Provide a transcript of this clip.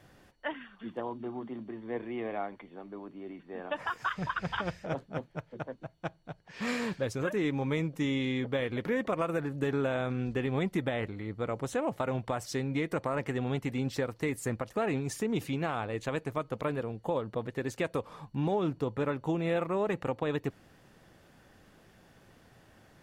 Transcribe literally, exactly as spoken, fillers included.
Ci siamo bevuti il Brisbane River anche, ci siamo bevuti ieri sera. Beh, sono stati momenti belli. Prima di parlare del, del, dei momenti belli, però, possiamo fare un passo indietro e parlare anche dei momenti di incertezza, in particolare in semifinale. Ci avete fatto prendere un colpo, avete rischiato molto per alcuni errori, però poi avete